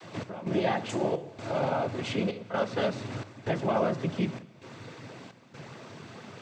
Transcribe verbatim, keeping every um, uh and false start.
from the actual uh, machining process, as well as to keep